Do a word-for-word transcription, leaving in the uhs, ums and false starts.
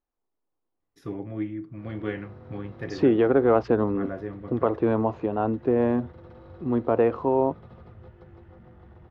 Estuvo muy, muy bueno, muy Sí, yo interesante. creo que va a ser un, Ojalá sea un buen un partido. partido emocionante, muy parejo.